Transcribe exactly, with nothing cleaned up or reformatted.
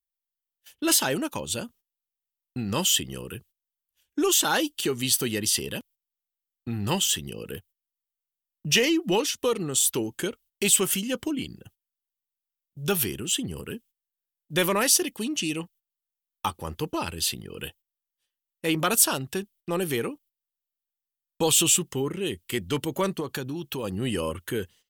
La sai una cosa? No, signore. Lo sai che ho visto ieri sera? No, signore. J. Washburn Stoker e sua figlia Pauline. Davvero, signore? Devono essere qui in giro. A quanto pare, signore. È imbarazzante, non è vero? Posso supporre che dopo quanto accaduto a New York